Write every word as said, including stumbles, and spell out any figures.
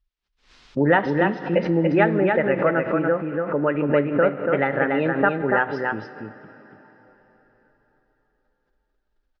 Pulaski es mundialmente reconocido como el inventor de la herramienta Pulaski.